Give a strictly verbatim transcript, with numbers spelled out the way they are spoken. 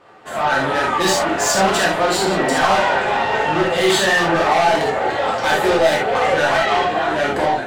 Uh, you know, this so much athleticism and talent, with Asian, with all that, I feel like they're, you know, golden.